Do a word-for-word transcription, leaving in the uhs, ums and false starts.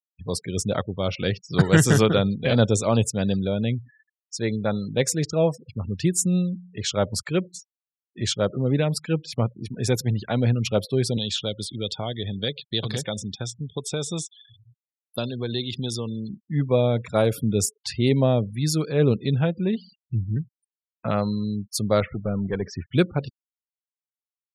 ich habe was gerissen, der Akku war schlecht, so, weißt du, so, dann ändert das auch nichts mehr an dem Learning. Deswegen dann wechsle ich drauf, ich mache Notizen, ich schreibe ein Skript, ich schreibe immer wieder am Skript, ich, mach, ich, ich setze mich nicht einmal hin und schreibe es durch, sondern ich schreibe es über Tage hinweg, während okay. des ganzen Testenprozesses. Dann überlege ich mir so ein übergreifendes Thema visuell und inhaltlich. Mhm. Ähm, zum Beispiel beim Galaxy Flip hatte ich